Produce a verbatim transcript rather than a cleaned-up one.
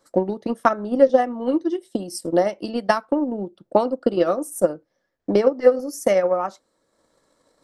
O luto em família já é muito difícil, né? E lidar com luto quando criança, meu Deus do céu, eu acho